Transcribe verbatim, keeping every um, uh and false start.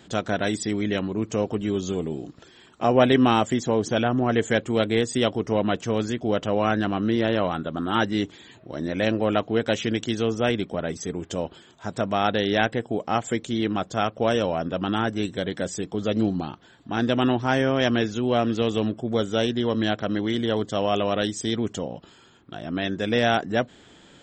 kutaka Rais William Ruto kujiuzulu. Awali maafisa wa usalama walifyatua gesi ya kutoa machozi kuwatawanya mamia ya waandamanaji wenye lengo la kuweka shinikizo zaidi kwa Rais Ruto, hata baada yake kuafiki matakwa ya waandamanaji katika siku za nyuma. Maandamano hayo yamezua mzozo mkubwa zaidi wa miaka miwili ya utawala wa Rais Ruto na yameendelea japo